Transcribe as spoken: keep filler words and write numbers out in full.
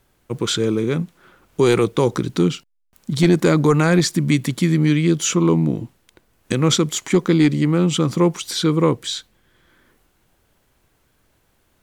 όπως έλεγαν, ο Ερωτόκριτος γίνεται αγκονάρης στην ποιητική δημιουργία του Σολομού, ενός από τους πιο καλλιεργημένους ανθρώπους της Ευρώπης.